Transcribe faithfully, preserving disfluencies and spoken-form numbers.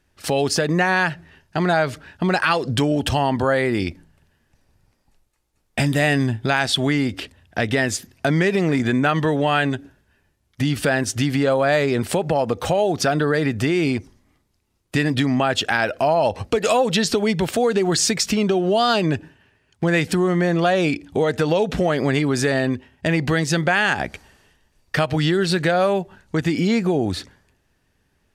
Foles said, nah, I'm gonna have I'm gonna outduel Tom Brady. And then last week, against admittingly the number one defense, D V O A in football, the Colts, underrated D, didn't do much at all. But oh, just the week before, they were sixteen to one when they threw him in late, or at the low point when he was in, and he brings him back. A couple years ago with the Eagles,